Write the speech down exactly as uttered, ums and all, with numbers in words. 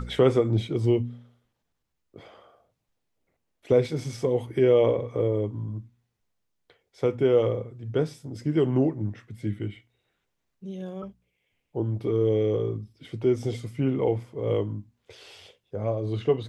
Ich weiß halt nicht, also vielleicht ist es auch eher, ähm, ist halt der, die besten, es geht ja um Noten spezifisch. Ja. Und äh, ich würde da jetzt nicht so viel auf, ähm, ja, also ich glaube, es